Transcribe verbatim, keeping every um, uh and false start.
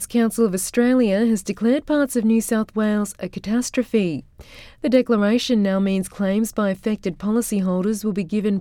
The Council of Australia has declared parts of New South Wales a catastrophe. The declaration now means claims by affected policyholders will be given